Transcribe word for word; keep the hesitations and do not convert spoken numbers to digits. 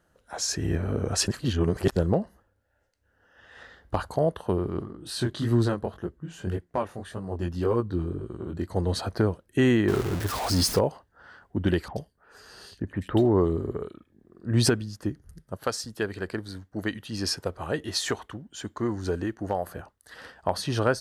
assez, euh, assez négligé finalement. Par contre, euh, ce qui vous importe le plus, ce n'est pas le fonctionnement des diodes, euh, des condensateurs et euh, des transistors, ou de l'écran, mais plutôt euh, l'usabilité, la facilité avec laquelle vous pouvez utiliser cet appareil, et surtout, ce que vous allez pouvoir en faire. Alors si je reste